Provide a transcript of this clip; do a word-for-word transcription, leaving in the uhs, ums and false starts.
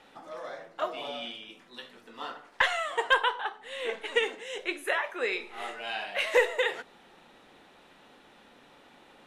All right. Oh. The lick of the month. Exactly. All right.